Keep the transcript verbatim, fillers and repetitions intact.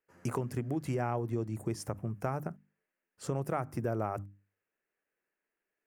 I contributi audio di questa puntata sono tratti dalla